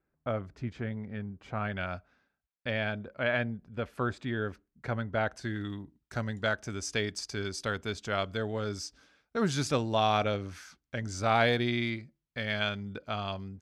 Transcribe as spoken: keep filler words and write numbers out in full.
of teaching in China, and and the first year of coming back to coming back to the States to start this job, there was there was just a lot of anxiety and um,